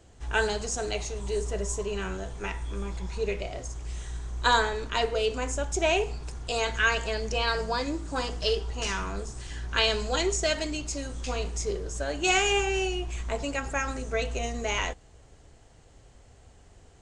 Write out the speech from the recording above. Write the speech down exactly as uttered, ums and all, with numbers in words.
I don't know, just something extra to do instead of sitting on the, my, my computer desk. Um, I weighed myself today, and I am down one point eight pounds. I am one seventy-two point two, so yay! I think I'm finally breaking that